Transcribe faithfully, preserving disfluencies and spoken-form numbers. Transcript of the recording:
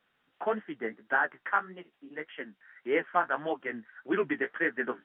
confident that come next election, yes, Father Morgan will be the president of